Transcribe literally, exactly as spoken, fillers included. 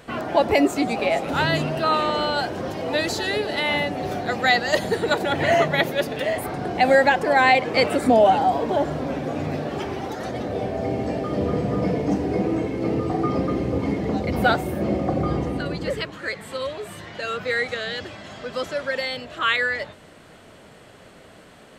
What pens did you get? I got Mushu and a rabbit. I don't know what a rabbit is. And we're about to ride It's a Small World. It's us. So we just had pretzels. They were very good. We've also ridden Pirate.